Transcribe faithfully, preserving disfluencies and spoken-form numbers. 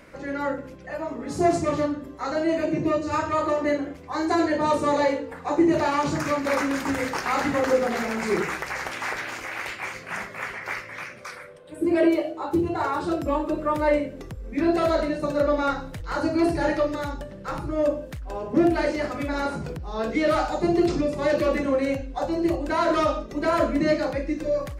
Trainer एवं resource person आदरणीय व्यक्तित्व चार्ट अकाउन्टेन्ट अन्जान नेपाल सरलाई अतिथिता आसन ग्रहण गर्ने निम्ति हार्दिक अनुरोध गर्न चाहन्छु। त्यसैगरी अतिथिता आसन ग्रहणको क्रमलाई निरन्तरता दिने सन्दर्भमा आजको यस कार्यक्रममा आफ्नो भूमिलाई चाहिँ हामीमा लिएर अत्यन्तै ठुलो सहयोग गरिदिनु हुने अत्यन्तै उदार र उदार हृदयका व्यक्तित्व